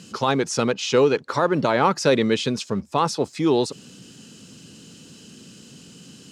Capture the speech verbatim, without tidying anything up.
Climate summits show that carbon dioxide emissions from fossil fuels